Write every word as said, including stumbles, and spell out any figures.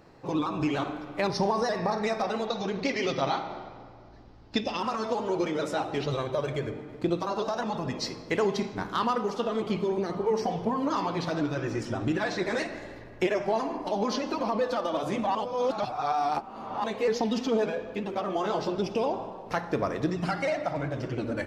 করলাম, দিলাম, এখন সমাজে এক ভাগ নিয়ে তাদের মতো গরিবকে দিল তারা, কিন্তু আমার হয়তো অন্য গরিব আছে আত্মীয় স্বজন, আমি তাদেরকে দেবো, কিন্তু তারা তো তাদের মতো দিচ্ছে, এটা উচিত না। আমার গোষ্ঠটা আমি কি করবো না করবো সম্পূর্ণ আমাকে স্বাধীনতা দিয়েছে ইসলাম, বিধায় সেখানে এরকম অঘোষিত ভাবে চাঁদাবাজি বা অনেকে সন্তুষ্ট হয়ে দেয়, কিন্তু কারোর মনে অসন্তুষ্ট থাকতে পারে, যদি থাকে তাহলে এটা জটিলতা দেয়।